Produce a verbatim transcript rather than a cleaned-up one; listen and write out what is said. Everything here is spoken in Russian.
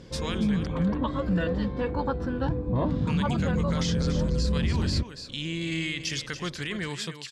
Сексуальная это мы. Походу 될 것 같은데? Наверняка бы каша из этого не сварилась, и через какое-то время его все-таки